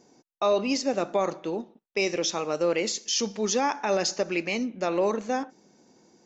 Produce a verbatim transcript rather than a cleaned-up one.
El bisbe de Porto, Pedro Salvadores, s'oposà a l'establiment de l'orde.